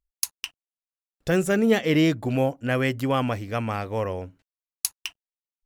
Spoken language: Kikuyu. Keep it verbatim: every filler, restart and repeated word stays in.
Tanzania ĩrĩ ngumo na wenji wa mahiga ma goro.